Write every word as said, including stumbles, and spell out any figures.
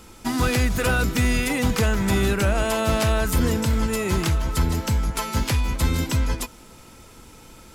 Мы тропинками разными